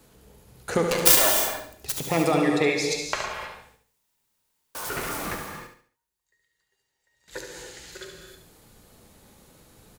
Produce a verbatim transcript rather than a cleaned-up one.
cook. Just depends on your taste.